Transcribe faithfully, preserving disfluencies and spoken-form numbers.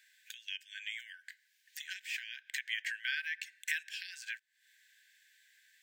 level in New York. The upshot could be a dramatic and positive